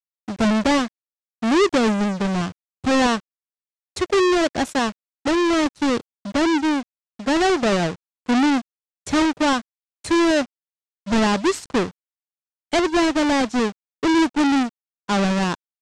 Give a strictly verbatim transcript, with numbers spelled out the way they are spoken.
ganda, ledar runduna, fura, tukunyar ƙasa, ɗan wake, dambu, garau-garau, kunu, tankwa, tuwo, burabusko, ‘yar gagalaje, ƙuli-ƙuli, awara,